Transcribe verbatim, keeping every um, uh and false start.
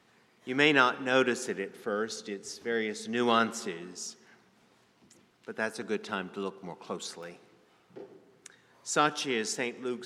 You may not notice it at first, its various nuances, but that's a good time to look more closely. Such is Saint Luke's